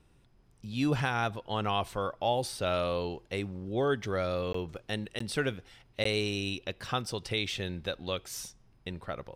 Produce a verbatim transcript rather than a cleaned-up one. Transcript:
you have on offer also a wardrobe and, and sort of a, a consultation that looks incredible.